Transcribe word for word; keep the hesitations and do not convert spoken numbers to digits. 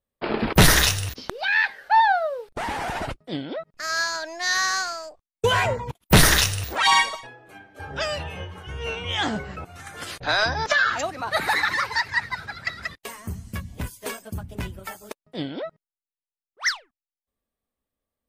Yahoo! Oh no! What? Huh? Mm?